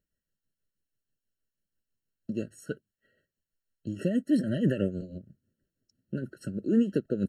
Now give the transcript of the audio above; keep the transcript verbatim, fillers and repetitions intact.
いや、そ、意外とじゃないだろう、もう。なんかさ、ウニとかも